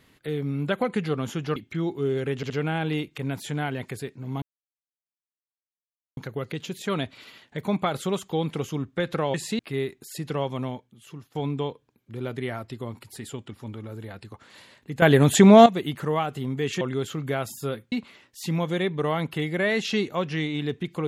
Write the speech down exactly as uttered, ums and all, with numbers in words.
Ehm, da qualche giorno sui giornali più eh, regionali che nazionali, anche se non manca qualche eccezione, è comparso lo scontro sul petrolio che si trovano sul fondo dell'Adriatico, anche se sotto il fondo dell'Adriatico. L'Italia non si muove, i croati invece olio e sul gas si muoverebbero anche i greci. Oggi il piccolo